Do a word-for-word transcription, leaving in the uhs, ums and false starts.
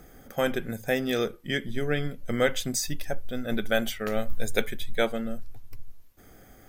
appointed Nathaniel Uring, a merchant sea captain and adventurer, as deputy governor.